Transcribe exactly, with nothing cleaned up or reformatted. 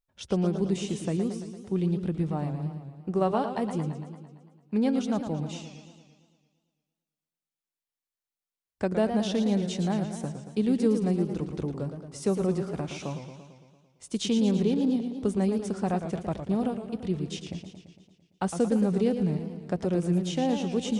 что мой будущий союз пуленепробиваемый. Глава один. Мне нужна помощь. Когда отношения начинаются, и люди узнают друг друга, все вроде хорошо. С течением времени познаются характер партнера и привычки. Особенно вредные, которые замечаешь в очень